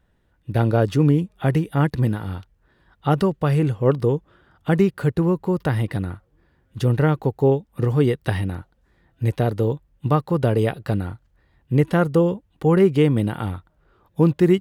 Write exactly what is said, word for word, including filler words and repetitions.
ᱰᱟᱝᱜᱟ ᱡᱩᱢᱤ ᱟᱹᱰᱤ ᱟᱸᱴ ᱢᱮᱱᱟᱜᱼᱟ ᱾ ᱟᱫᱚ ᱯᱟᱹᱦᱤᱞ ᱦᱚᱲ ᱫᱚ ᱟᱹᱰᱤ ᱠᱷᱟᱹᱴᱩᱣᱟᱹ ᱠᱚ ᱛᱟᱦᱮᱸ ᱠᱟᱱᱟ ᱾ ᱡᱚᱸᱰᱨᱟ ᱠᱚᱠᱚ ᱨᱚᱦᱚᱭᱮᱫ ᱛᱟᱦᱮᱱᱟ ᱾ ᱱᱮᱛᱟᱨ ᱫᱚ ᱵᱟᱠᱚ ᱫᱟᱲᱮᱭᱟᱜ ᱠᱟᱱᱟ ᱾ ᱱᱮᱛᱟᱨ ᱫᱚ ᱯᱚᱲᱮ ᱜᱮ ᱢᱮᱱᱟᱜᱼᱟ ᱾ ᱩᱱᱛᱤᱨᱤᱡ